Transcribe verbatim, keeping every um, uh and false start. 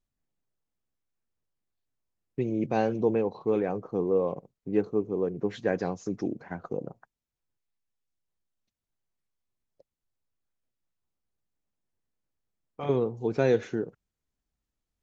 所以你一般都没有喝凉可乐，直接喝可乐，你都是加姜丝煮开喝的。嗯，我家也是。